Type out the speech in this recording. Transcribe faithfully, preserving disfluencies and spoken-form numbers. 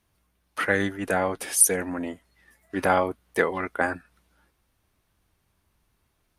Pray without ceremony, without the organ.